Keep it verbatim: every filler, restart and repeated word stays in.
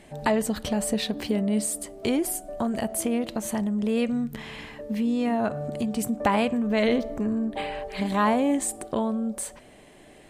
als auch klassischer Pianist ist und erzählt aus seinem Leben, wie er in diesen beiden Welten reist und